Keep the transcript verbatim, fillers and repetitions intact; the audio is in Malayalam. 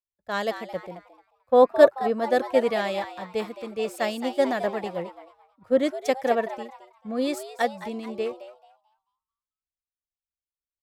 കാലഘട്ടത്തിൽ ഖോഖർ വിമതർക്കെതിരായ അദ്ദേഹത്തിന്റെ സൈനിക നടപടികൾ ഘുരിദ് ചക്രവർത്തി മുയിസ് അദ് ദിനിന്റെ